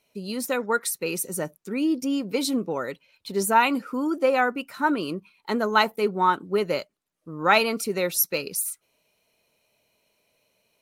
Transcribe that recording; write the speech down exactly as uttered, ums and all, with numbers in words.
to use their workspace as a three D vision board to design who they are becoming and the life they want with it, right into their space.